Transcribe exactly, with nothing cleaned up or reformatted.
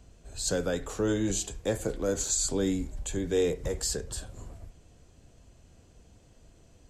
So they cruised effortlessly to their exit.